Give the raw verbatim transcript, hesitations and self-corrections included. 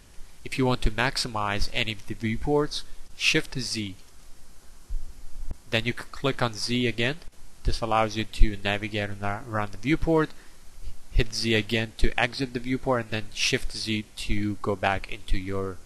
If you want to maximize any of the viewports, Shift Z. Then you can click on Z again. This allows you to navigate around the viewport. Hit Z again to exit the viewport, and then Shift Z to go back into your